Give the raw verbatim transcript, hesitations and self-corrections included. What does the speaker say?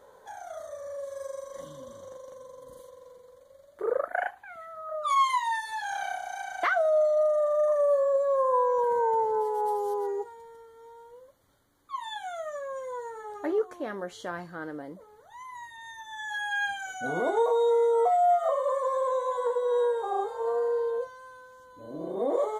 Are you camera shy, Hanuman?